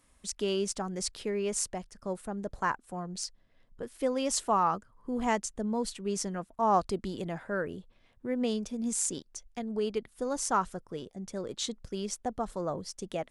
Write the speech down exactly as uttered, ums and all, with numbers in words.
gazed on this curious spectacle from the platforms, but Phileas Fogg, who had the most reason of all to be in a hurry, remained in his seat and waited philosophically until it should please the buffaloes to get